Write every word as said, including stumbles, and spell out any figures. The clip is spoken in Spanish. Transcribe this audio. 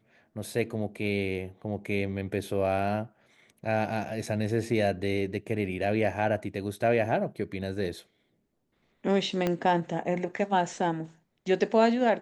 no sé, como que, como que me empezó a, a- a esa necesidad de, de querer ir a viajar. ¿A ti te gusta viajar o qué opinas de eso? Uy, me encanta, es lo que más amo. Yo te puedo ayudar